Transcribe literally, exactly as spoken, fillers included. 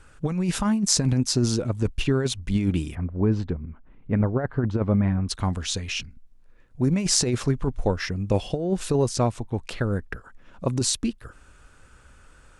When we find sentences of the purest beauty and wisdom in the records of a man's conversation, we may safely proportion the whole philosophical character of the speaker.